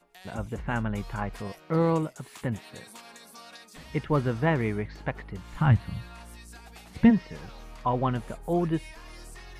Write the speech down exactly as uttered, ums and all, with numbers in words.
of the family title Earl of Spencer. It was a very respected title. Spencers are one of the oldest